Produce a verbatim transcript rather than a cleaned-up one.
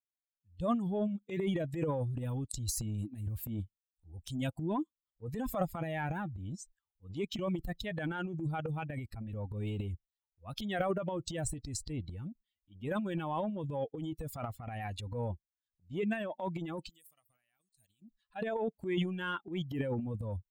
Donholm ĩrĩ irathĩro rĩa O T C Nairobi. Gũkinya kuo, hũthĩra barabara ya Rambis, ũthiĩ kilomita kenda na nuthu handũ ha ndagĩka mĩrongo ĩrĩ. Wakinya roundabout ya City Stadium, ingĩra mwena wa ũmotho ũnyite barabara ya Jogoo. Thiĩ nayo o nginya ũkinye barabara ya Outer Ring, harĩa ũkwĩyuna ũingĩre ũmotho.